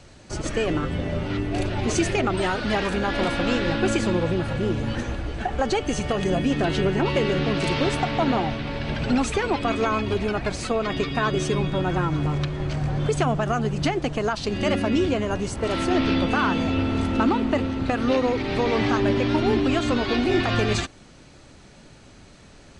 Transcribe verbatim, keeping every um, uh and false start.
Il sistema, il sistema mi ha, mi ha rovinato la famiglia, questi sono rovina famiglia. La gente si toglie la vita, ci vogliamo rendere conto di questo o no? Non stiamo parlando di una persona che cade e si rompe una gamba, qui stiamo parlando di gente che lascia intere famiglie nella disperazione più totale, ma non per, per loro volontà, perché comunque io sono convinta che nessuno